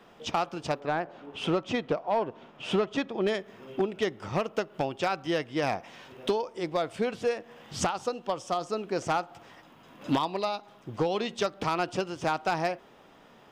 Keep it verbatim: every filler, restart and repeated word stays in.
छात्र छात्राएं सुरक्षित और सुरक्षित उन्हें उनके घर तक पहुंचा दिया गया है। तो एक बार फिर से शासन प्रशासन के साथ मामला गौरीचक थाना क्षेत्र से आता है।